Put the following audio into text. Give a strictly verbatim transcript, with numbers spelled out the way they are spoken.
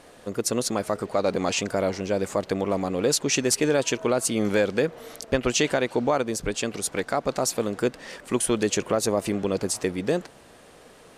încât să nu se mai facă coada de mașini care ajungea de foarte mult la Manolescu și deschiderea circulației în verde pentru cei care coboară dinspre centru spre capăt, astfel încât fluxul de circulație va fi îmbunătățit evident.